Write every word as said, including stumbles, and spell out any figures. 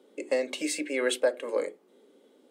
and T C P respectively.